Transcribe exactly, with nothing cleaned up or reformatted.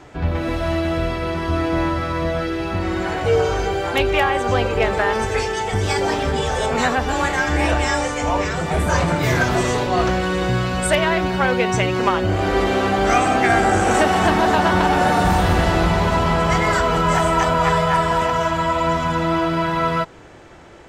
Make the eyes blink again, Ben. Because he has like a alien mouth going on right now with his mouth the size of arrows. Say I'm Krogan, Teddy, come on. Krogan!